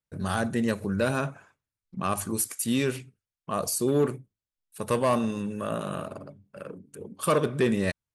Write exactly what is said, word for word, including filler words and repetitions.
معاه الدنيا كلها، معاه فلوس كتير، معاه قصور. فطبعا آه، خرب الدنيا يعني.